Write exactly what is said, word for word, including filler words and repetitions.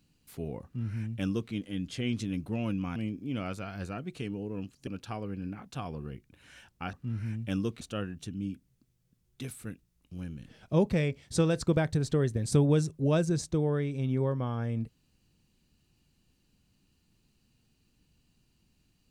for, mm-hmm. and looking and changing and growing my, I mean, you know, as I, as I became older, I'm going to tolerate and not tolerate. I, mm-hmm. and look, started to meet different women. Okay. So let's go back to the stories then. So was, was a story in your mind